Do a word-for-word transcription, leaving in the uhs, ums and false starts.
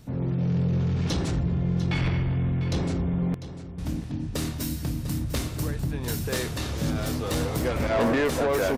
Raced in your tape. Yeah, that's all right. We got an hour.